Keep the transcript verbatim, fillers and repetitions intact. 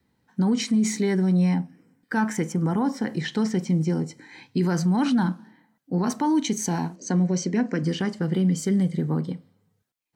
научные исследования, как с этим бороться и что с этим делать. И, возможно, у вас получится самого себя поддержать во время сильной тревоги.